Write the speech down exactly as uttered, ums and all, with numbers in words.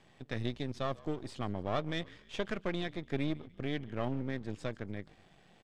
तहरीक इंसाफ को इस्लामाबाद में शक्करपड़िया के करीब परेड ग्राउंड में जलसा करने